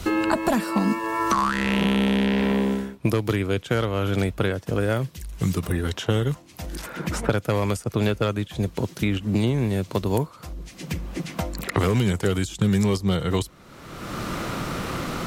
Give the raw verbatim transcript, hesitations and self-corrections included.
a prachom. Dobrý večer, vážení priatelia. Dobrý večer. Stretávame sa tu netradične po týždni, nie po dvoch. Veľmi netradične. Minule sme roz...